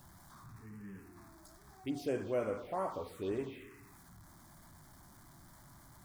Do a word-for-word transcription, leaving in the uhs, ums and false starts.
He said, whether prophecy